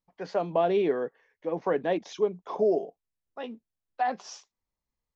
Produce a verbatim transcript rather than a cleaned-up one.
to somebody or go for a night swim, cool. Like, that's